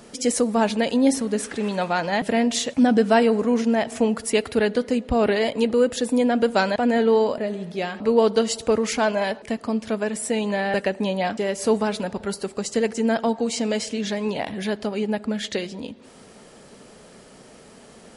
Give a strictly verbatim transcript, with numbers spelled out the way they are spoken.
Są ważne i nie są dyskryminowane, wręcz nabywają różne funkcje, które do tej pory nie były przez nie nabywane. W panelu religia było dość poruszane te kontrowersyjne zagadnienia, gdzie są ważne po prostu w Kościele, gdzie na ogół się myśli, że nie, że to jednak mężczyźni.